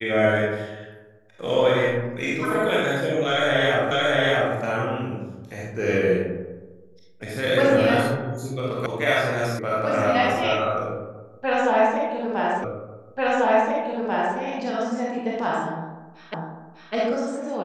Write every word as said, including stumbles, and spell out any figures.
Sí, vale. Oye, ¿y tú frecuentas esos lugares allá donde están, este, ese, Pues esa banda de mira, música tocando? ¿Qué haces así para, pues para mira pasar el que, rato? pero sabes que lo que pasa, pero sabes que lo que pasa es que yo no sé si a ti te pasa. Hay cosas que se